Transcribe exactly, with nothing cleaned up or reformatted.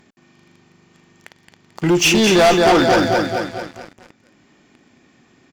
Включи Леопольда.